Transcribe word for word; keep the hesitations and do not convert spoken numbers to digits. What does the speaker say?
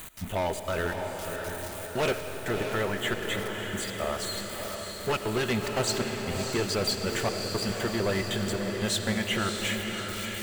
Paul's letter. What a picture the early church gives us. What a living testimony he gives us in the trials and tribulations of ministering a church.